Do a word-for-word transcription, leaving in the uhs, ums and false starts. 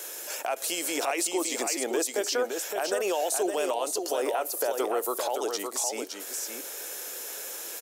at P V High School, as you can see in this picture, and then he also went on to play at Feather River College, you can see.